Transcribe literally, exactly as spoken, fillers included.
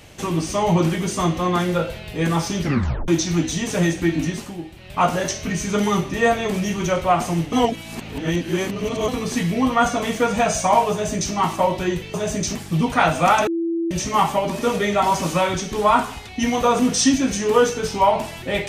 Introdução, Rodrigo Santana ainda eh, na sua entrevista coletiva disse a respeito disso que o Atlético precisa manter, né, o nível de atuação tão no, no segundo, mas também fez ressalvas, né, sentiu uma falta aí, né, sentiu do Casares, sentiu uma falta também da nossa zaga titular. E uma das notícias de hoje, pessoal, é